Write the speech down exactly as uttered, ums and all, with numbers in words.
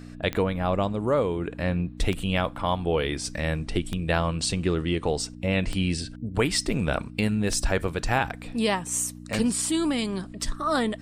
at going out on the road and taking out convoys and taking down singular vehicles, and he's wasting them in this type of attack. Yes. And consuming a ton